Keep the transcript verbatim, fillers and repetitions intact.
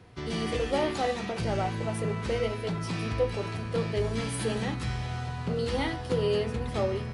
y se los voy a dejar en la parte de abajo. Va a ser un P D F chiquito, cortito, de una escena mía que es mi favorita